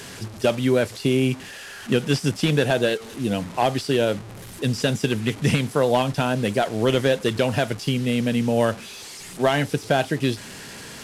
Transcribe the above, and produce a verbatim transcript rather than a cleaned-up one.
W F T. You know, this is a team that had a, you know, obviously a insensitive nickname for a long time. They got rid of it. They don't have a team name anymore. Ryan Fitzpatrick is